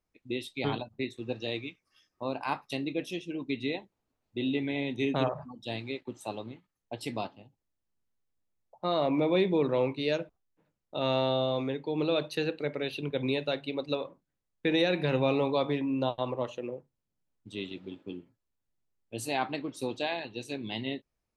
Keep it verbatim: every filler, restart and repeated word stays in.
देश की हम्म। हालत भी सुधर जाएगी। और आप चंडीगढ़ से शुरू कीजिए, दिल्ली में धीरे धीरे हाँ पहुंच जाएंगे कुछ सालों में। अच्छी बात है। हाँ, मैं वही बोल रहा हूँ कि यार अ, मेरे को मतलब अच्छे से प्रिपरेशन करनी है, ताकि मतलब फिर यार घर वालों का भी नाम रोशन हो। जी जी बिल्कुल। वैसे आपने कुछ सोचा है? जैसे मैंने